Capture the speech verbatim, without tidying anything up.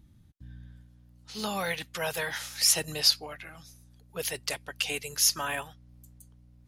"Lord, brother," said Miss Wardle, with a deprecating smile.